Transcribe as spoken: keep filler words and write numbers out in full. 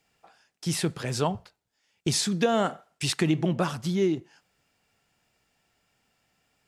qui se présente. Et soudain, puisque les bombardiers